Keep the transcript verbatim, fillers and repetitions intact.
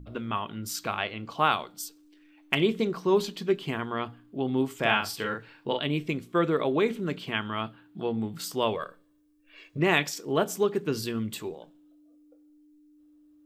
of the mountain, sky, and clouds. Anything closer to the camera will move faster, while anything further away from the camera will move slower. Next, let's look at the zoom tool.